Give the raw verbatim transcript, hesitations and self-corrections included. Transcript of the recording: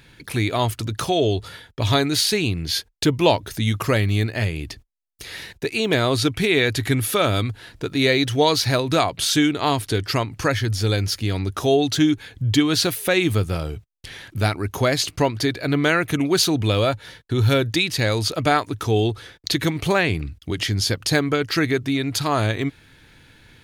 after the call behind the scenes to block the Ukrainian aid. The emails appear to confirm that the aid was held up soon after Trump pressured Zelensky on the call to do us a favor, though. That request prompted an American whistleblower who heard details about the call to complain, which in September triggered the entire